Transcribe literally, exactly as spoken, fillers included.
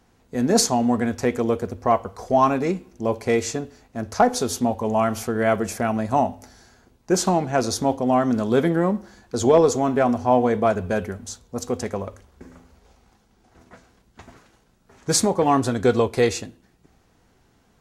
In this home, we're going to take a look at the proper quantity, location, and types of smoke alarms for your average family home. This home has a smoke alarm in the living room, as well as one down the hallway by the bedrooms. Let's go take a look. This smoke alarm's in a good location.